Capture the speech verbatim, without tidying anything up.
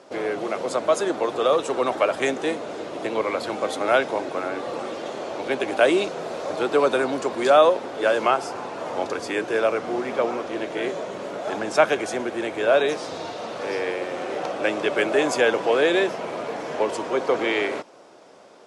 Que algunas cosas pasen y por otro lado yo conozco a la gente y tengo relación personal con, con, el, con gente que está ahí, entonces tengo que tener mucho cuidado y además como presidente de la República uno tiene que, el mensaje que siempre tiene que dar es eh, la independencia de los poderes, por supuesto que